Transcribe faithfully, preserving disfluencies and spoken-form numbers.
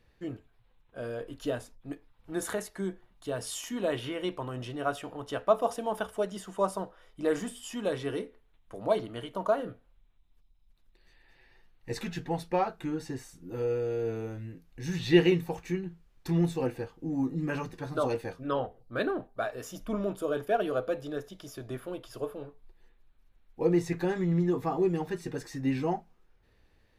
une euh, et qui a, ne, ne serait-ce que qui a su la gérer pendant une génération entière, pas forcément faire fois dix ou fois cent, il a juste su la gérer, pour moi, il est méritant quand même. Est-ce que tu penses pas que c'est euh, juste gérer une fortune, tout le monde saurait le faire, ou une majorité de personnes non, saurait le faire? Non, mais non. Bah, si tout le monde saurait le faire, il n'y aurait pas de dynastie qui se défont et qui se refont. Ouais, mais c'est quand même une minorité. Enfin, ouais, mais en fait, c'est parce que c'est des gens